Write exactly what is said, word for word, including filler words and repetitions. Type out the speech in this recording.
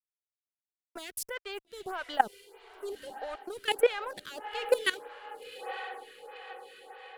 ম্যাচটা দেখতে ভাবলাম, কিন্তু অন্য কাজে এমন আটকে গেলাম।